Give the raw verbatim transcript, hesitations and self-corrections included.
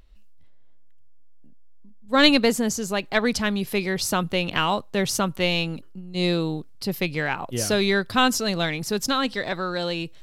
running a business is like every time you figure something out, there's something new to figure out. Yeah. So you're constantly learning. So it's not like you're ever really